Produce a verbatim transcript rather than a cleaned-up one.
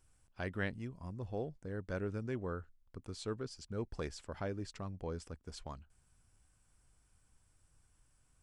I grant you, on the whole, they are better than they were, but the service is no place for highly strung boys like this one.